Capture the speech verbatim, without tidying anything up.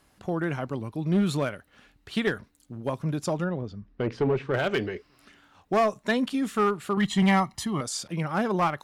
Ported Hyperlocal newsletter. Peter, welcome to It's All Journalism. Thanks so much for having me. Well, thank you for, for reaching out to us. You know, I have a lot of